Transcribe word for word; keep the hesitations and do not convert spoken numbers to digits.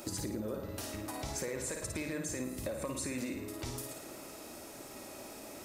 sales experience in F M C G